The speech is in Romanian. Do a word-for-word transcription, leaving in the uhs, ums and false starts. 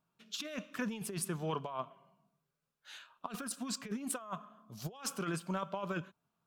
ce credință este vorba? Altfel spus, credința voastră, le spunea Pavel,